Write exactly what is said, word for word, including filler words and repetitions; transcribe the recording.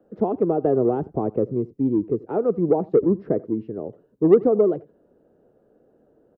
talking about that in the last podcast, me and Speedy, because I don't know if you watched the Utrecht regional, but we're talking about like